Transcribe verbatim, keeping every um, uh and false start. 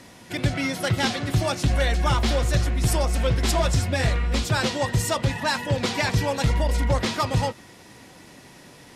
To me, it's like having your fortune read. Rhyme for a century sorcerer, the torch is mad. They try to walk the subway platform and gas you on like a postal worker coming home.